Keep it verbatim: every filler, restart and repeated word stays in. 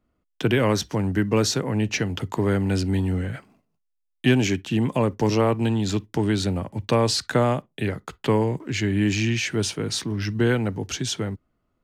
Tedy alespoň Bible se o ničem takovém nezmiňuje. Jenže tím ale pořád není zodpovězena otázka, jak to, že Ježíš ve své službě nebo při svém